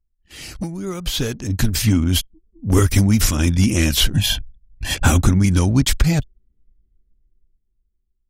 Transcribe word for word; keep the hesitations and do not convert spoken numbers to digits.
When we're upset and confused, where can we find the answers? How can we know which path